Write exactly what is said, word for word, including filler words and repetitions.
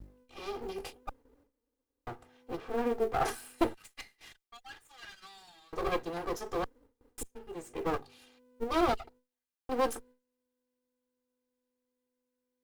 振られてた。とかだってなんかちょっと悪いですけど、で、